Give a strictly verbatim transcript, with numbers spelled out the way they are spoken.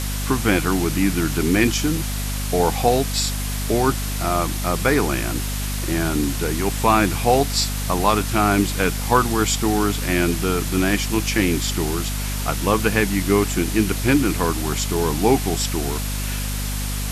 preventer with either dimension or Halts or uh, uh, Balan. And uh, you'll find Halts a lot of times at hardware stores and the, the national chain stores. I'd love to have you go to an independent hardware store, a local store.